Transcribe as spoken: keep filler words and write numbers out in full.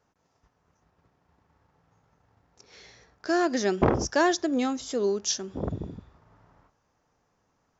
как же с каждым днем все лучше